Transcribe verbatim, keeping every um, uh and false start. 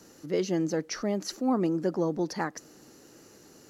Visions are transforming the global tax